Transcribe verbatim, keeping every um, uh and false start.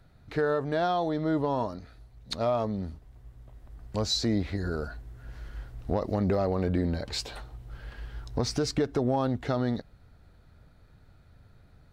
Care of now, we move on. Um, let's see here. What one do I want to do next? Let's just get the one coming